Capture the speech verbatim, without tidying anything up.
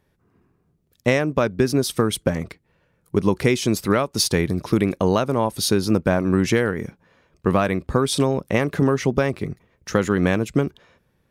And by Business First Bank, with locations throughout the state, including eleven offices in the Baton Rouge area, providing personal and commercial banking, treasury management,